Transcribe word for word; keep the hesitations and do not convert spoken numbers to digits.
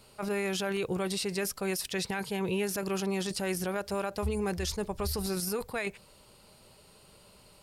Jeżeli urodzi się dziecko, jest wcześniakiem i jest zagrożenie życia i zdrowia, to ratownik medyczny po prostu w zwykłej